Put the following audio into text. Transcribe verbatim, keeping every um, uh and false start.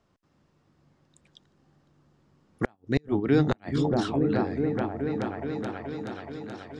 เราไม่รู้เรื่องอะไรของเขาเลย